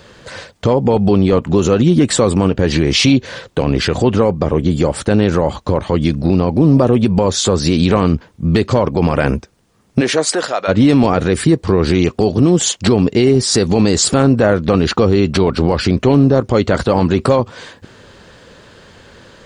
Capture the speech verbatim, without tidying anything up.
تا با بنیادگذاری یک سازمان پژوهشی دانش خود را برای یافتن راهکارهای گوناگون برای بازسازی ایران به کار گمارند. نشست خبری معرفی پروژه ققنوس جمعه سوم اسفند در دانشگاه جورج واشنگتن در پایتخت آمریکا